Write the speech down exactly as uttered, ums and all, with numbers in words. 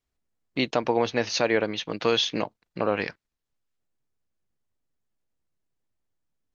y tampoco me es necesario ahora mismo, entonces no, no lo haría.